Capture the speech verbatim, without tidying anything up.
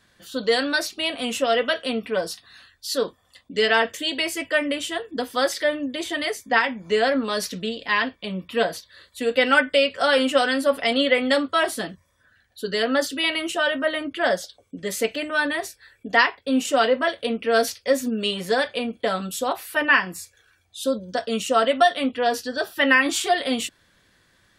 So there must be an insurable interest. So there are three basic conditions. The first condition is that there must be an interest. So you cannot take a insurance of any random person. So there must be an insurable interest. The second one is that insurable interest is measured in terms of finance. So the insurable interest is a financial insurance.